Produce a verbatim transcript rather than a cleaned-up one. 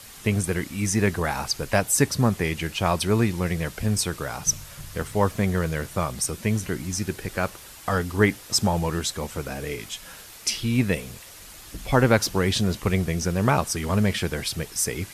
things that are easy to grasp. At that six-month age, your child's really learning their pincer grasp, their forefinger and their thumb. So things that are easy to pick up are a great small motor skill for that age. Teething. Part of exploration is putting things in their mouth, so you want to make sure they're safe.